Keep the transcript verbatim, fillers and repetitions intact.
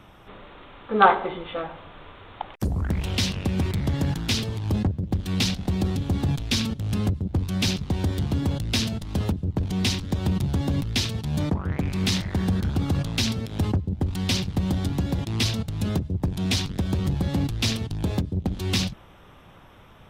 The Night Vision Show.